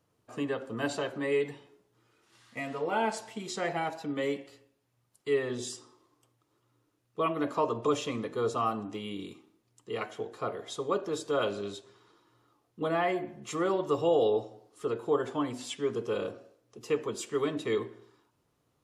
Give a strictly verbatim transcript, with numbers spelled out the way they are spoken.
Cleaned up the mess I've made. And the last piece I have to make is what I'm going to call the bushing that goes on the, the actual cutter. So what this does is, when I drilled the hole for the quarter twenty screw that the, the tip would screw into,